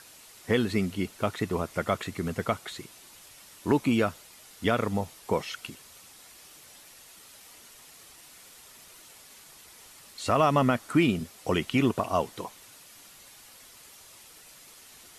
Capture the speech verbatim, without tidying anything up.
Helsinki kaksituhattakaksikymmentäkaksi. Lukija Jarmo Koski. Salama McQueen oli kilpa-auto.